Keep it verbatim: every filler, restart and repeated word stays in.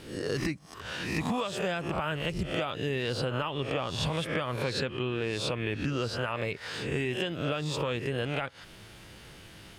det, det kunne også være, at det bare er en rigtig bjørn, øh, altså navnet Bjørn, Thomas Bjørn for eksempel, øh, som øh, bider sin arm af. Øh, den løgnhistorie, det er en anden gang.